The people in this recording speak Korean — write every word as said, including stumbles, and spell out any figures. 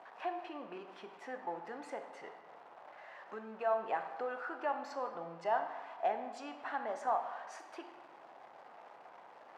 캠핑 밀키트 모듬 세트, 문경 약돌 흑염소 농장 엠지팜에서 스틱